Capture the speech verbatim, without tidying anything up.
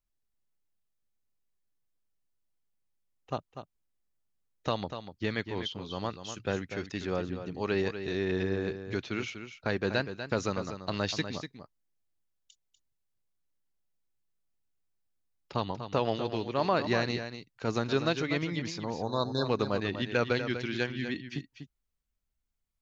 Ta- tamam. Yemek olsun o zaman. Süper bir köfteci var bildiğim. Oraya eee, götürür. Kaybeden kazanana. Anlaştık mı? Tamam. Tamam o da olur ama yani kazanacağından çok emin gibisin. O- Onu anlayamadım. Hani illa ben götüreceğim gibi. fi- fi-